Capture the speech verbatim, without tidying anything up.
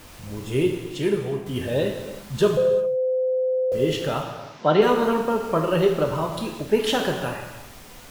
मुझे चिढ़ होती है जब देश का पर्यावरण पर पड़ रहे प्रभाव की उपेक्षा करता है।